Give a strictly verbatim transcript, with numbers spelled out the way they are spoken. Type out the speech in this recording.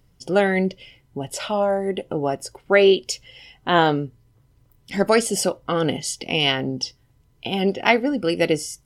learned, what's hard, what's great. Um, her voice is so honest, and and I really believe that is